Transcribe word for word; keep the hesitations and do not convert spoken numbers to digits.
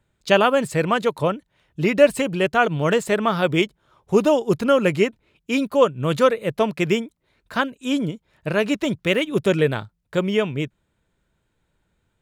ᱪᱟᱞᱟᱣᱮᱱ ᱥᱮᱨᱢᱟ ᱡᱚᱠᱷᱚᱱ ᱞᱤᱰᱟᱨᱥᱤᱯ ᱞᱮᱛᱟᱲ ᱢᱚᱬᱮ ᱥᱮᱨᱢᱟ ᱦᱟᱹᱵᱤᱡ ᱦᱩᱫᱟᱹ ᱩᱛᱱᱟᱹᱣ ᱞᱟᱹᱜᱤᱫ ᱤᱧ ᱠᱚ ᱱᱚᱡᱚᱨ ᱮᱛᱚᱢ ᱠᱤᱫᱤᱧ ᱠᱷᱟᱱ ᱤᱧ ᱨᱟᱹᱜᱤᱛᱮᱧ ᱯᱮᱨᱮᱡ ᱩᱛᱟᱹᱨ ᱞᱮᱱᱟ ᱾ (ᱠᱟᱹᱢᱤᱭᱟᱹ ᱢᱤᱫ)